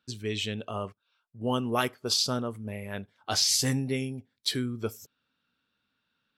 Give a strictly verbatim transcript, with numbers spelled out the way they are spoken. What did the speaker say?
vision of one like the Son of Man ascending to the